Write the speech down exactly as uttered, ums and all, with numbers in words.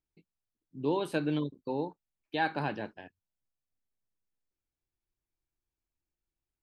दो सदनों को क्या कहा जाता है?